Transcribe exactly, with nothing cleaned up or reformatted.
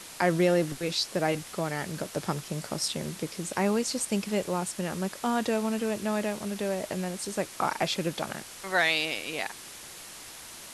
I really wish that I'd gone out and got the pumpkin costume, because I always just think of it last minute. I'm like, oh, do I want to do it? No, I don't want to do it. And then it's just like, oh, I should have done it. Right, yeah.